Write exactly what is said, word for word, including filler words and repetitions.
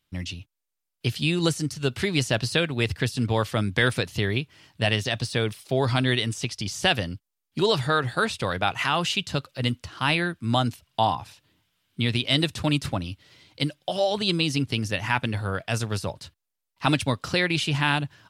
energy. If you listen to the previous episode with Kristen Bohr from Barefoot Theory, that is episode four hundred sixty-seven, you will have heard her story about how she took an entire month off near the end of twenty twenty and all the amazing things that happened to her as a result. How much more clarity she had